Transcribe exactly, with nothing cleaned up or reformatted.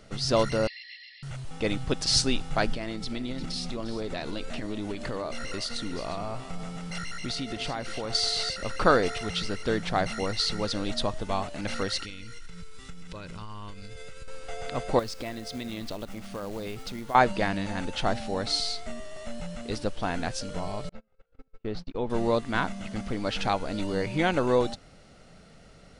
Zelda getting put to sleep by Ganon's minions. The only way that Link can really wake her up is to uh, receive the Triforce of Courage, which is the third Triforce. It wasn't really talked about in the first game. But, um, of course, Ganon's minions are looking for a way to revive Ganon, and the Triforce is the plan that's involved. Here's the overworld map. You can pretty much travel anywhere. Here on the road,